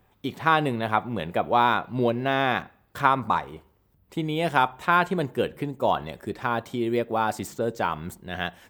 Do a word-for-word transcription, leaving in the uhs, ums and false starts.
อีกท่าหนึ่งนะครับเหมือนกับว่าม้วนหน้าข้ามไปทีนี้ครับท่าที่มันเกิดขึ้นก่อนเนี่ยคือท่าที่เรียกว่า sister jumps นะฮะ